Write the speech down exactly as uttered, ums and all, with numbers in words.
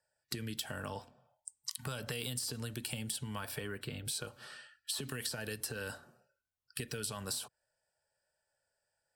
Doom Eternal, but they instantly became some of my favorite games. So super excited to get those on the Switch.